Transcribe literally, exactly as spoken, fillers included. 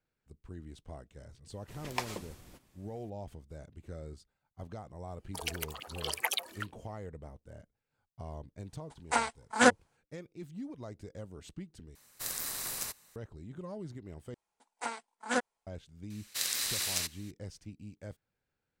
the previous podcast. And so I kind of wanted to roll off of that because I've gotten a lot of people who have, who have inquired about that um, and talked to me about that. So, and if you would like to ever speak to me directly, you can always get me on Facebook slash the Stephon G, S T E F